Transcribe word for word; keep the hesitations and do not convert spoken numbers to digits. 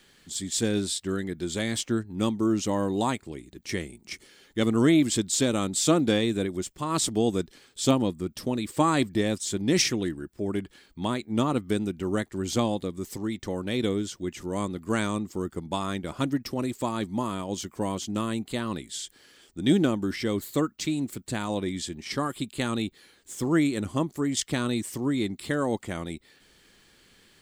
He says during a disaster, numbers are likely to change. Governor Reeves had said on Sunday that it was possible that some of the twenty-five deaths initially reported might not have been the direct result of the three tornadoes, which were on the ground for a combined one hundred twenty-five miles across nine counties. The new numbers show thirteen fatalities in Sharkey County, three in Humphreys County, three in Carroll County.